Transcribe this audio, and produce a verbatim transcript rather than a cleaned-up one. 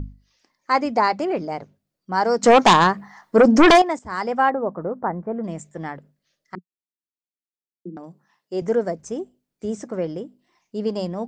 అది దాటి వెళ్ళారు. మరో చోట వృద్ధుడైన సాలెవాడు ఒకడు పంచెలు నేస్తున్నాడు. ఎదురు వచ్చి తీసుకువెళ్ళి, ఇవి నేను